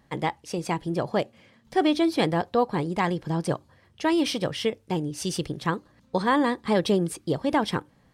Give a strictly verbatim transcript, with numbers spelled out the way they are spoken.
的线下品酒会，特别甄选的多款意大利葡萄酒，专业侍酒师带你细细品尝。我和安澜还有 James 也会到场。